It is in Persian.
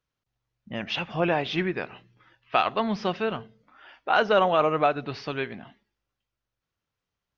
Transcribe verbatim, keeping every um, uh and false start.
امشب حال عجیبی دارم. فردا مسافرم. بعد دارم قراره بعد دو سال ببینم.